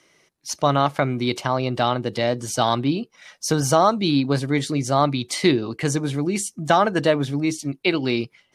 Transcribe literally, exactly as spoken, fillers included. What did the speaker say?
spun off from the Italian Dawn of the Dead Zombie. So Zombie was originally Zombie two because it was released. Dawn of the Dead was released in Italy